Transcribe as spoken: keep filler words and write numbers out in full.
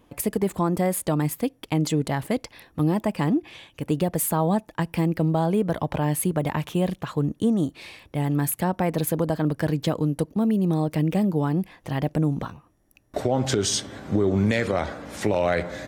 Eksekutif Qantas Domestik Andrew David mengatakan ketiga pesawat akan kembali beroperasi pada akhir tahun ini dan maskapai tersebut akan bekerja untuk meminimalkan gangguan terhadap penumpang. Qantas will never fly